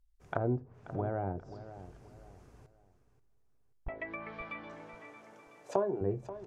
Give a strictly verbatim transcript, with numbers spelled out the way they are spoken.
and whereas. Finally,